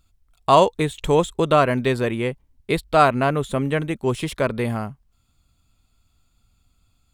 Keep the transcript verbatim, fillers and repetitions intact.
ਆਓ ਇਸ ਠੋਸ ਉਦਾਹਰਣ ਦੇ ਜ਼ਰੀਏ ਇਸ ਧਾਰਨਾ ਨੂੰ ਸਮਝਣ ਦੀ ਕੋਸ਼ਿਸ਼ ਕਰਦੇ ਹਾਂ।